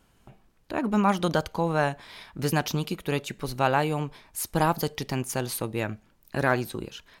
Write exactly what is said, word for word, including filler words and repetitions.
To jakby masz dodatkowe wyznaczniki, które Ci pozwalają sprawdzać, czy ten cel sobie realizujesz.